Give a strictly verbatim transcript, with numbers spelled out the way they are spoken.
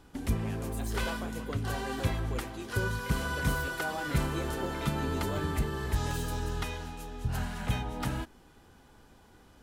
Las etapas de contrarreloj puerquitos planificaban el tiempo individualmente.